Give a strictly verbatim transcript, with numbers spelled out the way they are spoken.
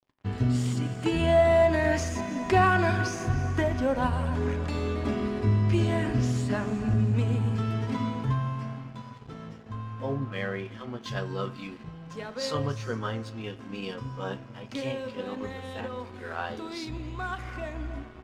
Si tienes ganas de llorar, piensa en mí. Oh Mary, how much I love you. So much reminds me of Mia, but I can't get over the fact of your eyes.